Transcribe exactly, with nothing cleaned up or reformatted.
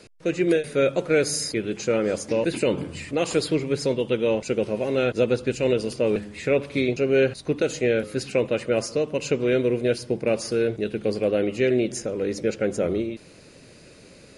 Wchodzimy w okres, kiedy trzeba miasto wysprzątać. Nasze służby są do tego przygotowane, zabezpieczone zostały środki. Żeby skutecznie wysprzątać miasto, potrzebujemy również współpracy nie tylko z radami dzielnic, ale i z mieszkańcami.